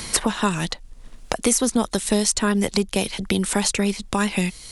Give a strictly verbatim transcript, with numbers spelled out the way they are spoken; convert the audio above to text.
were hard, but this was not the first time that Lydgate had been frustrated by her.